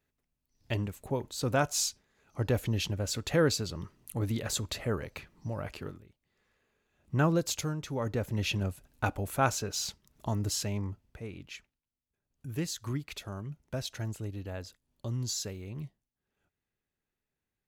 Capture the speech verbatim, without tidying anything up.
End of quote. So that's our definition of esotericism, or the esoteric, more accurately. Now let's turn to our definition of apophasis on the same page. This Greek term, best translated as unsaying,